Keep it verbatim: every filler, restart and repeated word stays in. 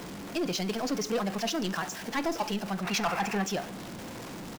In addition, they can also display on their professional name cards the titles obtained upon completion of a particular tier.